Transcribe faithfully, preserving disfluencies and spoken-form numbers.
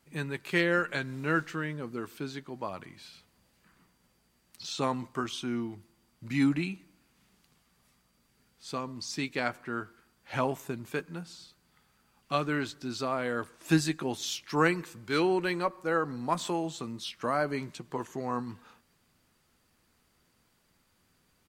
in the care and nurturing of their physical bodies. Some pursue beauty. Some seek after health and fitness. Others desire physical strength, building up their muscles and striving to perform